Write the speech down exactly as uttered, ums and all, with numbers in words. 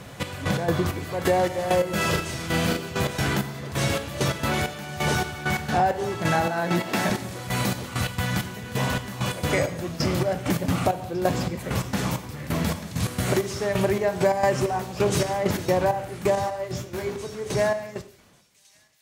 Sedikit pada guys. Aduh, kena lagi. Kayak berjiwa tiga empat belas guys. Perisai meriah guys, langsung guys tiga ratus guys. Wait for you guys.